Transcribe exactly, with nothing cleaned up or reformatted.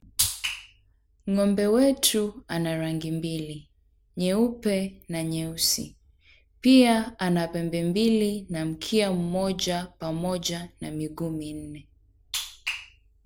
Ng'ombe wetu ana rangi mbili, nyeupe na nyeusi. Pia ana pembe mbili na mkia mmoja pamoja na miguu minne.